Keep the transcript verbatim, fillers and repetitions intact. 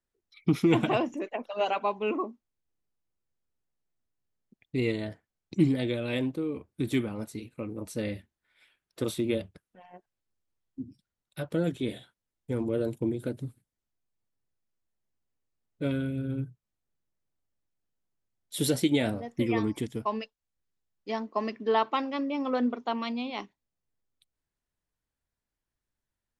Nggak tahu tuh udah keluar apa belum. Iya, agak lain tuh lucu banget sih kalau menurut saya. Terus juga Nah, apa lagi ya yang buatan komika tuh? Eh, Susah Sinyal ada tuh juga yang lucu tuh. komik yang komik delapan kan dia ngeluarin pertamanya ya.